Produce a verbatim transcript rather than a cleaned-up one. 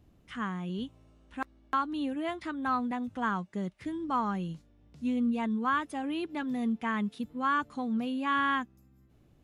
ไขเพราะมีเรื่องทำนองดังกล่าวเกิดขึ้นบ่อยยืนยันว่าจะรีบดำเนินการคิดว่าคงไม่ยาก